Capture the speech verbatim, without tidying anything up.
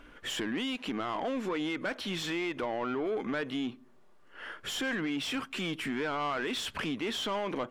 Celui qui m'a envoyé baptiser dans l'eau m'a dit, « Celui sur qui tu verras l'Esprit descendre